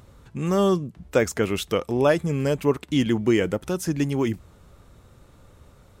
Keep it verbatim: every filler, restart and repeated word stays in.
Но так скажу, что Lightning Network и любые адаптации для него и